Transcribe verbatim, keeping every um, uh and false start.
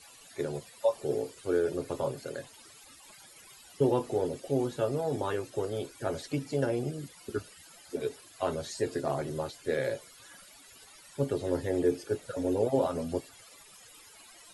けども、小学校、それのパターンですよね。小学校の校舎の真横に、あの敷地内に、あの施設がありまして、もっとその辺で作ったものを、あの、も